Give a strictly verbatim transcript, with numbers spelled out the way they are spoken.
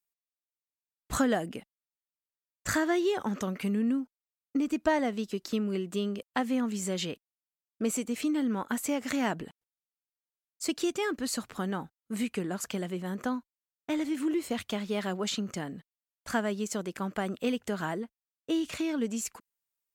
Prologue. Travailler en tant que nounou n'était pas la vie que Kim Wilding avait envisagée, mais c'était finalement assez agréable. Ce qui était un peu surprenant, vu que lorsqu'elle avait vingt ans, elle avait voulu faire carrière à Washington, travailler sur des campagnes électorales et écrire le discours